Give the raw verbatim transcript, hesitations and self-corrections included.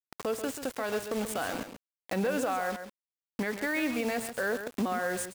closest to farthest from the Sun, and those are Mercury, Venus, Earth, Mars,